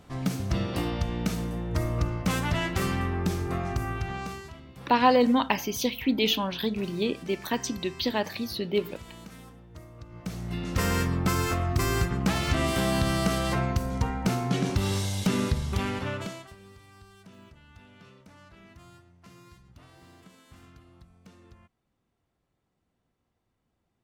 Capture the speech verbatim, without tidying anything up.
Parallèlement à ces circuits d'échange réguliers, des pratiques de piraterie se développent.